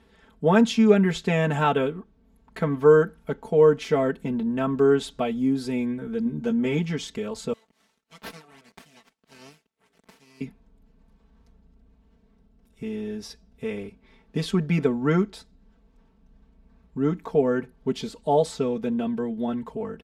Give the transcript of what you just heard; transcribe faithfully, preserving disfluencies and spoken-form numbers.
Once you understand how to convert a chord chart into numbers by using the, the major scale, so is A. This would be the root, root chord, which is also the number one chord.